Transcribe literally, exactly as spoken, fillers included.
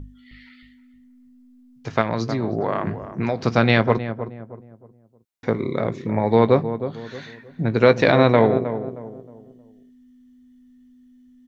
انت فاهم قصدي. ونقطة تانية برضه في ال- في الموضوع ده، ان دلوقتي انا لو